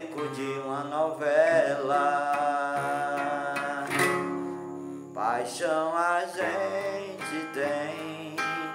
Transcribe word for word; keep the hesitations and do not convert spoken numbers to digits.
de uma novela. Paixão a gente tem